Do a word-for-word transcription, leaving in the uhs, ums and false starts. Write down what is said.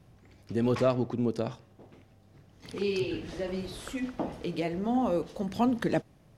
Des motards, beaucoup de motards. Et vous avez su également euh, comprendre que la